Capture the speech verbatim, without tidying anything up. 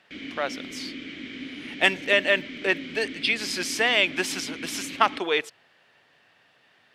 presence. And and and, and th- Jesus is saying this is this is not the way it's